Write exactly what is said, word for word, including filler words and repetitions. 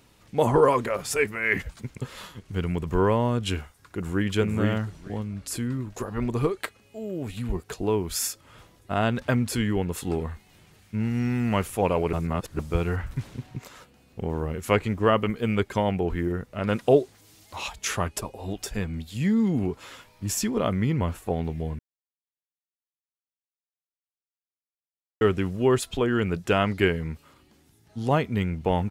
Maharaga, save me! Hit him with a barrage. Good regen there. One, two. Grab him with a hook. Oh, you were close. And M two you on the floor. Mmm, I thought I would have done that better. Alright, if I can grab him in the combo here. And then ult. Oh, I tried to ult him. You! You see what I mean, my fallen one? You're the worst player in the damn game. Lightning bomb.